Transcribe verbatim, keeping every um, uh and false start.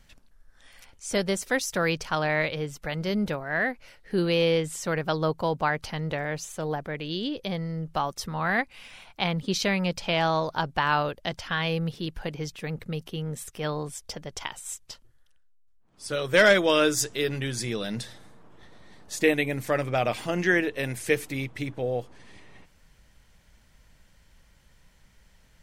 So this first storyteller is Brendan Doerr, who is sort of a local bartender celebrity in Baltimore. And he's sharing a tale about a time he put his drink-making skills to the test. So there I was in New Zealand, standing in front of about one hundred fifty people